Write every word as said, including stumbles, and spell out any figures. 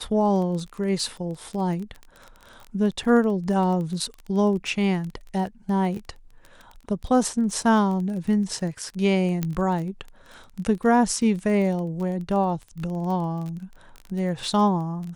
swallow's graceful flight, the turtle dove's low chant at night, the pleasant sound of insects gay and bright, the grassy vale where doth belong their song